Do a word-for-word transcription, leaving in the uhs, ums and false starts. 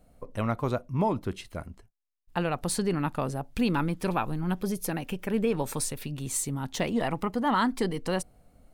È una cosa molto eccitante. Allora, posso dire una cosa? Prima mi trovavo in una posizione che credevo fosse fighissima, cioè io ero proprio davanti e ho detto